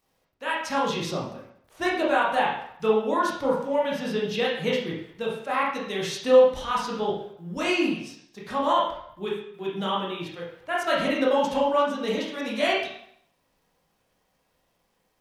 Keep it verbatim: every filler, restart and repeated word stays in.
That tells you something. Think about that. The worst performances in jet history, the fact that there's still possible ways to come up with, with nominees for, that's like hitting the most home runs in the history of the Yankees.